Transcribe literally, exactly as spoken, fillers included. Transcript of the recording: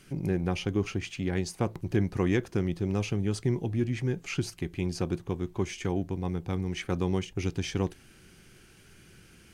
naszego chrześcijaństwa. Tym projektem i tym naszym wnioskiem objęliśmy wszystkie pięć zabytkowych kościołów, bo mamy pełną świadomość, że te środki